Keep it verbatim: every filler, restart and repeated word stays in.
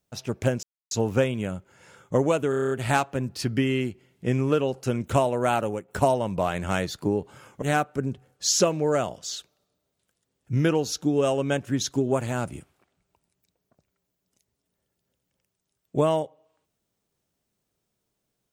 Pennsylvania, or whether it happened to be in Littleton, Colorado at Columbine High School, or it happened somewhere else, middle school, elementary school, what have you. Well,